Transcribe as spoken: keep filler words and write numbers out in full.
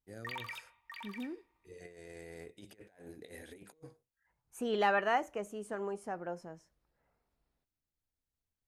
Mirá vos. Ujú. Eh, ¿y qué tal? ¿Es rico? Sí, la verdad es que sí, son muy sabrosas.